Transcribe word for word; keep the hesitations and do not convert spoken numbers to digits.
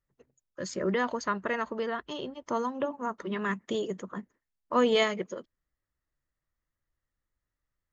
Terus ya udah aku samperin, aku bilang, eh ini tolong dong lampunya mati gitu kan. Oh iya gitu.